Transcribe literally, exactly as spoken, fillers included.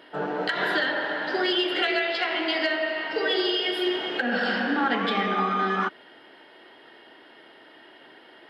Elsa, please, can I go to Chattanooga? Please? Ugh, not again, Anna.